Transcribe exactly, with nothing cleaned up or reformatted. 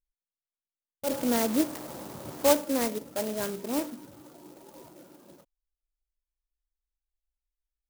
Fourth magic fourth magic பண்ணி காமிக்கிறேன்.